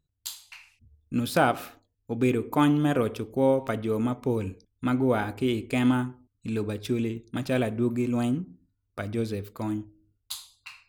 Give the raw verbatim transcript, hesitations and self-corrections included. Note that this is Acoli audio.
Nusaf obedo kony me roco kwo pa jo mapol ma gua ki i kema i lobo acholi macalo aduog lweny pa Joseph Kony.